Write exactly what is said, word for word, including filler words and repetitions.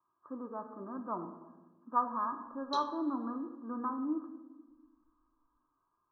सोलिगासिनो दं, जायहा थोजासे नङै लुनायनि